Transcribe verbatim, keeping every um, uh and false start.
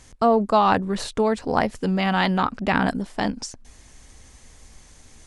Oh God, restore to life the man I knocked down at the fence.